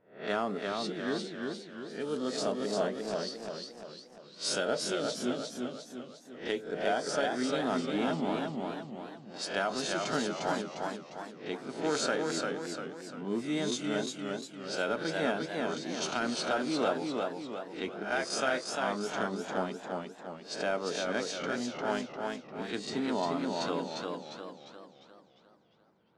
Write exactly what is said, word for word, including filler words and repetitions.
Yeah, on the procedure, it would look something like this. Set up the instrument, take the backside reading on B M one, establish the turning point, take the foresight reading, move the instrument, set up again, each time it's got to be level, take the backside on the turning point, establish the next turning point, and continue on until